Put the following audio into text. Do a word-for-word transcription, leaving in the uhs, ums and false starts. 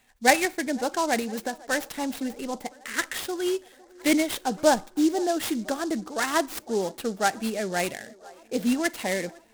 Write Your Friggin' Book Already was the first time she was able to actually finish a book, even though she'd gone to grad school to write, be a writer. If you are tired of